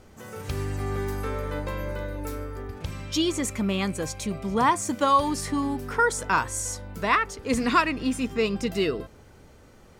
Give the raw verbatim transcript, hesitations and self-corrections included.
Jesus commands us to bless those who curse us. That is not an easy thing to do.